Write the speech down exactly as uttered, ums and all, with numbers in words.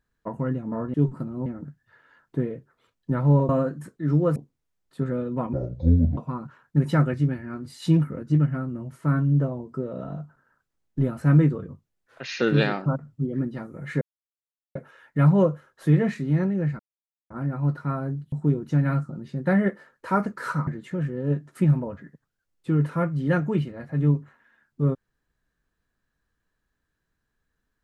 或者两毛就可能这样的。对，然后呃，如果就是网的话，那个价格基本上新盒基本上能翻到个两三倍左右，是这样，它原本价格是。然后随着时间那个啥，然后它会有降价的可能性，但是它的卡是确实非常保值，就是它一旦贵起来，它就。